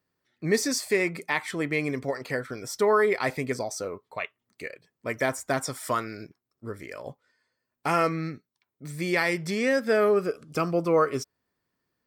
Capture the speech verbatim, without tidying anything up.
Missus Fig actually being an important character in the story, I think is also quite good. Like that's that's a fun reveal. Um, the idea though that Dumbledore is